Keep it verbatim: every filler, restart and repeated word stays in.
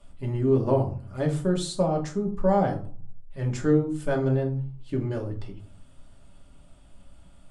in you alone, I first saw true pride and true feminine humility.